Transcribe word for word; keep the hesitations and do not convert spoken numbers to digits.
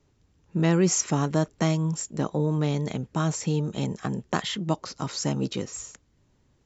Mary's father thanks the old man and passed him an untouched box of sandwiches